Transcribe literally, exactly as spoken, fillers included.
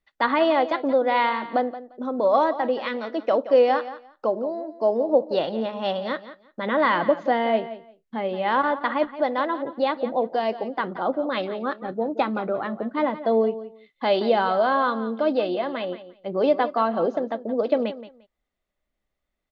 Tao thấy ờ, chắc đưa ra bên hôm bữa tao đi ăn ở cái chỗ kia á, cũng cũng thuộc dạng nhà hàng á, mà nó là buffet. Thì á, tao thấy bên đó nó giá cũng ok, cũng tầm cỡ của mày luôn á, là bốn trăm mà đồ ăn cũng khá là tươi. Thì giờ á, có gì á mày mày gửi cho tao coi thử, xem tao cũng gửi cho mày.